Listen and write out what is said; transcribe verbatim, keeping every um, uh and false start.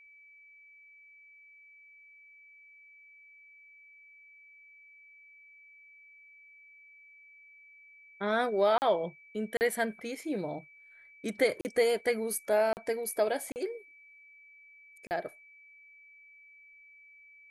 Ah, wow, interesantísimo. ¿Y te, y te, te gusta, te gusta Brasil? Claro.